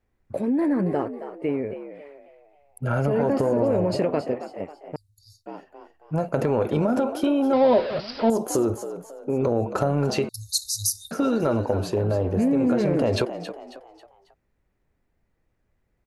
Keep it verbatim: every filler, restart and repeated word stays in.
こんななんだっていう、なるほそれがすごい面白かったど。ですね。なんかでも今時のスポーツの感じ、風なのかもしれないでうすね。昔みたいにちょん。